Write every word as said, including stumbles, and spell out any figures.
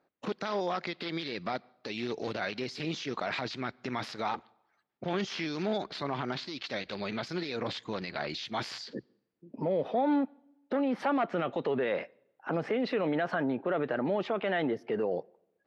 蓋を開けてみればというお題で先週から始まってますが、今週もその話でいきたいと思いますのでよろしくお願いします。もう本当にさまつなことで、あの先週の皆さんに比べたら申し訳ないんですけど、